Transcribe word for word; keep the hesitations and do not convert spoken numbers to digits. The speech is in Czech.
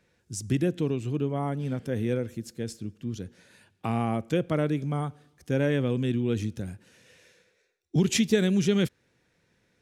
Zbyde to rozhodování na té hierarchické struktuře. A to je paradigma, které je velmi důležité. Určitě nemůžeme